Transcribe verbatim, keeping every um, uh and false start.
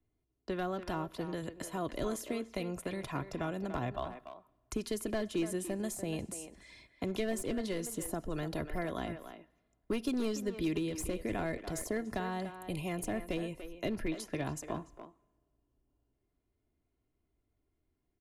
developed often to help illustrate things that are talked about in the Bible, teach us about Jesus and the saints, and give us images to supplement our prayer life. We can use the beauty of sacred art to serve God, enhance our faith, and preach the gospel.